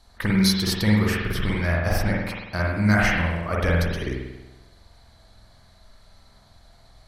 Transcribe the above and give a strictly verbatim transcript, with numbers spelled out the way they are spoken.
can distinguish between their ethnic and national identity.